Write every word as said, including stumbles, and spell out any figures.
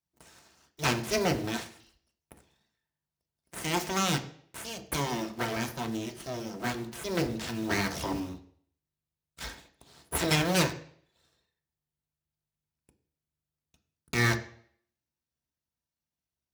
อย่างที่หนึ่งนะเคสแรกที่เจอไวรัสตัวนี้คือวันที่หนึ่งธันวาคมฉะนั้นเนี่ย